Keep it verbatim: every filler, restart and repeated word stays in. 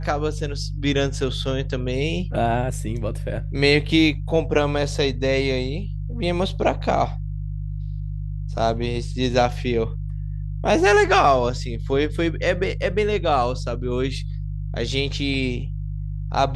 acaba sendo, virando seu sonho também. Ah, sim, boto fé. Meio que compramos essa ideia aí e viemos pra cá. Sabe, esse desafio. Mas é legal, assim, foi, foi, é bem, é bem legal, sabe? Hoje a gente